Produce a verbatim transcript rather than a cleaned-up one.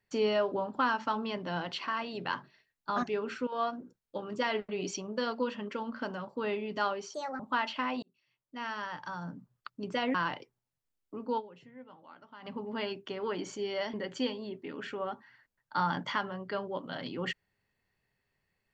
些文化方面的差异吧。呃，啊，比如说我们在旅行的过程中可能会遇到一些文化差异。那呃，你在日啊，如果我去日本玩儿的话，你会不会给我一些你的建议？比如说，呃，他们跟我们有